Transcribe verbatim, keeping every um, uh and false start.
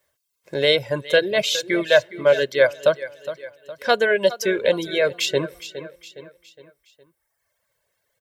Léhananta leisciúla mar a deartar, cad ar ina tú ina dheog sin.